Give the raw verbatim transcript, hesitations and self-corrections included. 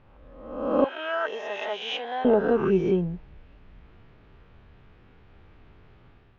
Eel is a traditional local cuisine.